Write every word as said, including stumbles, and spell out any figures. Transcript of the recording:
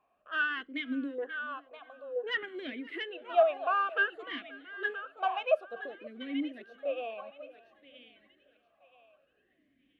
อ่าเนี่ยมึงดูเนี่ยมึงดูเนี่ยมันเหลืออยู่แค่นิดเดียวเองบ้าปะคือแบบมันมันไม่ได้สกปรกเลยเว้ยมึงอะคิดไปเอง